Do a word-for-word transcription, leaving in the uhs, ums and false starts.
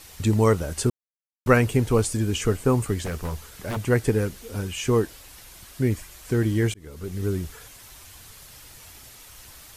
do more of that. So Brian came to us to do the short film, for example. I directed a, a short maybe thirty years ago, but really